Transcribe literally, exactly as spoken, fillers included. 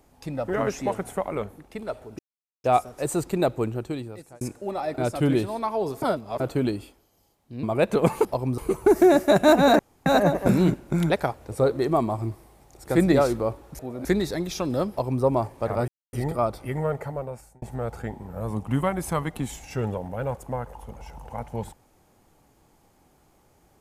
Kinderpunsch. Ja, ich mache jetzt für alle. Kinderpunsch. Ja, es ist Kinderpunsch, natürlich. Das ist kein, ohne Alkohol natürlich. Natürlich noch nach Hause fahren. Natürlich. Hm? Amaretto. Auch im mm, lecker. Das sollten wir immer machen. Das ganze Jahr über. Finde ich eigentlich schon, ne? Auch im Sommer bei dreißig ja, Grad. Irgendwann kann man das nicht mehr trinken. Also Glühwein ist ja wirklich schön so am Weihnachtsmarkt, so eine schöne Bratwurst.